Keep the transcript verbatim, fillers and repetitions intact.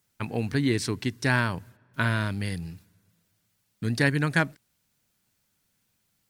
นามองค์พระเยซูคริสต์เจ้าอาเมนหนุนใจพี่น้องครับ